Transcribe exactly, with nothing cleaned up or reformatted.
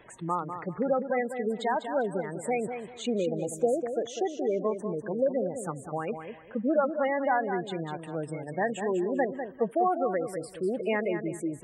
Next month, Caputo plans to reach out to Roseanne, saying she made a mistake but should be able to make a living at some point. Caputo planned on reaching out to Roseanne eventually, even before her racist tweet and A B C's